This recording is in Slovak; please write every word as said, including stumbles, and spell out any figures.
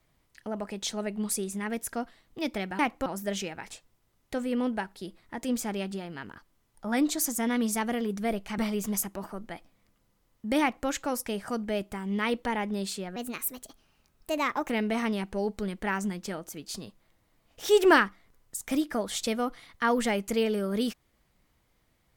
Lebo keď človek musí ísť na vecko, netreba dať pozdržiavať. To viem od babky a tým sa riadi aj mama. Len čo sa za nami zavreli dvere, behli sme sa po chodbe. Behať po školskej chodbe je tá najparadnejšia vec na svete. Teda okrem behania po úplne prázdnej telocvični. Chyť ma! Skríkol Števo a už aj trielil rých.